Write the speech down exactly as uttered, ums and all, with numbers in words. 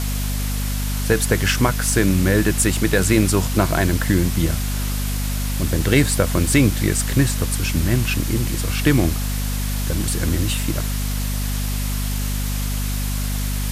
Selbst der Geschmackssinn meldet sich mit der Sehnsucht nach einem kühlen Bier. Und wenn Drews davon singt, wie es knistert zwischen Menschen in dieser Stimmung, dann muss er mir nicht fehlen.